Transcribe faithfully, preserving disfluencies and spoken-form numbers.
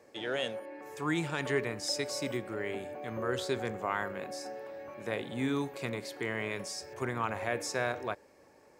You're in three hundred sixty degree immersive environments that you can experience putting on a headset like